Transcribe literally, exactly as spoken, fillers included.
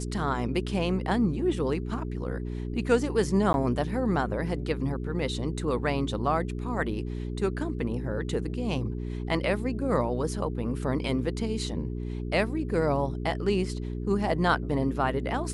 time became unusually popular because it was known that her mother had given her permission to arrange a large party to accompany her to the game, and every girl was hoping for an invitation. Every girl, at least, who had not been invited elsewhere